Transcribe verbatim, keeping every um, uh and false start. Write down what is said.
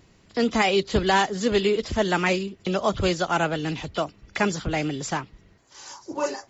انتي تبلا زبلي اتفلمي إنه أطوي زقرب لنا نحطه كم زخبلا يملسها ولا